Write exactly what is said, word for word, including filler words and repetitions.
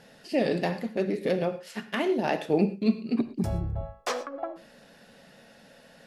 Schön, danke für die schöne Einleitung.